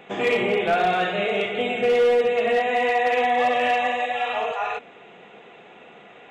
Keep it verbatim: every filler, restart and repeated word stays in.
खिलाने की देर है।